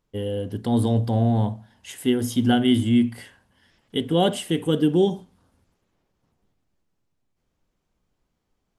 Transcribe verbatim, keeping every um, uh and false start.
Euh, de temps en temps, je fais aussi de la musique. Et toi, tu fais quoi de beau?